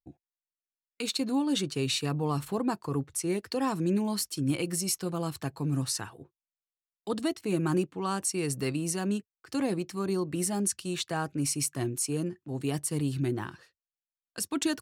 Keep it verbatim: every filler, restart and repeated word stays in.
Ešte dôležitejšia bola forma korupcie, ktorá v minulosti neexistovala v takom rozsahu. Odvetvie manipulácie s devízami, ktoré vytvoril byzantský štátny systém cien vo viacerých menách. Spočiatku